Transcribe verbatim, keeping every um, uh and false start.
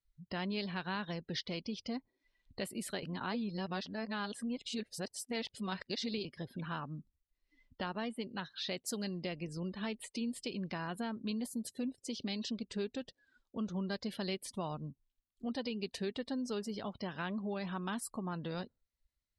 Daniel Harare bestätigte, dass Israel gegriffen haben. Dabei sind nach Schätzungen der Gesundheitsdienste in Gaza mindestens fünfzig Menschen getötet und Hunderte verletzt worden. Unter den Getöteten soll sich auch der ranghohe Hamas-Kommandeur